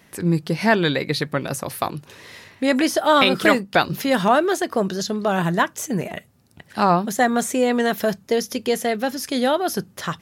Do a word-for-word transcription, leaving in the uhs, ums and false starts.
mycket hellre lägger sig på den där soffan. Men jag blir så avundsjuk, för jag har en massa kompisar som bara har lagt sig ner. Ja. Och så här, man ser mina fötter och så tycker jag så här, varför ska jag vara så tapp